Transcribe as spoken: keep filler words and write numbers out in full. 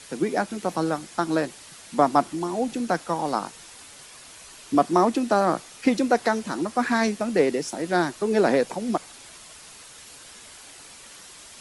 thì huyết áp chúng ta tăng lên và mạch máu chúng ta co lại. Mạch máu chúng ta khi chúng ta căng thẳng nó có hai vấn đề để xảy ra, có nghĩa là hệ thống mạch